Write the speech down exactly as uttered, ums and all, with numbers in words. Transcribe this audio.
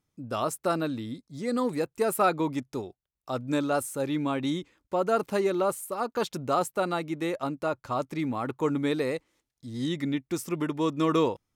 ದಾಸ್ತಾನಲ್ಲಿ ಏನೋ ವ್ಯತ್ಯಾಸ ಆಗೋಗಿತ್ತು, ಅದ್ನೆಲ್ಲ ಸರಿ ಮಾಡಿ ಪದಾರ್ಥ ಎಲ್ಲ ಸಾಕಷ್ಟ್ ದಾಸ್ತಾನಾಗಿದೆ ಅಂತ ಖಾತ್ರಿ ಮಾಡ್ಕೊಂಡ್ಮೇಲೆ ಈಗ್ ನಿಟ್ಟುಸ್ರು ಬಿಡ್ಬೋದ್ ನೋಡು.